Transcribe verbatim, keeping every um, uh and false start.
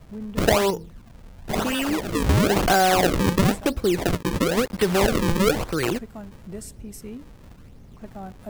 So, he uh, is the police officer, divorced three. Click on this P C. Click on